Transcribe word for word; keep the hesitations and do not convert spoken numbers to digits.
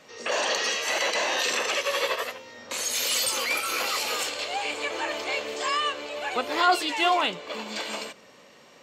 What the hell is he doing?